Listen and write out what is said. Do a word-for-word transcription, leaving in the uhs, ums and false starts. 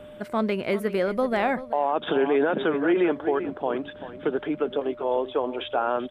The funding is available there. Oh, absolutely, and that's a really important point for the people of Donegal to understand.